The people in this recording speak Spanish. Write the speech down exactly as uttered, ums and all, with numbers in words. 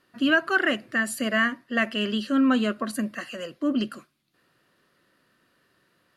La alternativa correcta será la que elige un mayor porcentaje del público.